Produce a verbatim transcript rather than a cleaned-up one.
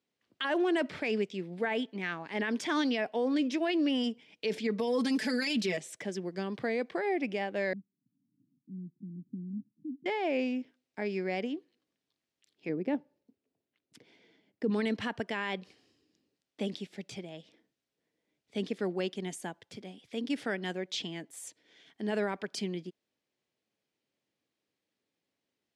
I want to pray with you right now. And I'm telling you, only join me if you're bold and courageous, because we're going to pray a prayer together. Today, are you ready? Here we go. Good morning, Papa God. Thank you for today. Thank you for waking us up today. Thank you for another chance, another opportunity